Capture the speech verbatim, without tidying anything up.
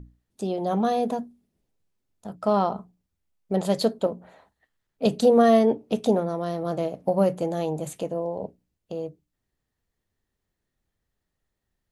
っていう名前だったか、ごめんなさい、ちょっと駅前、駅の名前まで覚えてないんですけど、えー